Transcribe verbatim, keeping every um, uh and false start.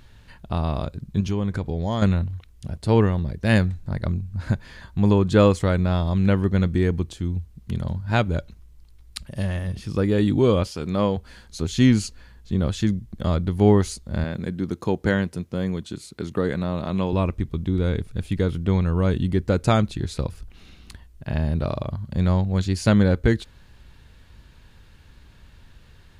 uh, enjoying a cup of wine. And I told her, I'm like, damn, like I'm, I'm a little jealous right now. I'm never gonna be able to, you know, have that. And she's like, yeah, you will. I said, no. So she's, you know, she's uh, divorced, and they do the co-parenting thing, which is, is great. And I, I know a lot of people do that. If, if you guys are doing it right, you get that time to yourself. And, uh, you know, when she sent me that picture,